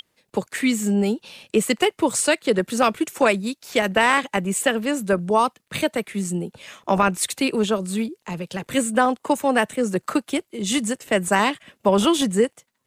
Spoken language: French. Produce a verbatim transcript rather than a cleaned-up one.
pour cuisiner. Et c'est peut-être pour ça qu'il y a de plus en plus de foyers qui adhèrent à des services de boîtes prêtes à cuisiner. On va en discuter aujourd'hui avec la présidente cofondatrice de Cookit, Judith Fetzer. Bonjour Judith.